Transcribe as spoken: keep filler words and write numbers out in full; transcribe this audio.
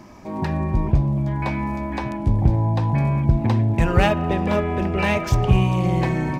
And wrap him up in black skin.